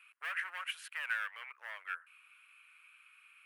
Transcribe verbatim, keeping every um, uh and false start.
Roger, watch the scanner a moment longer.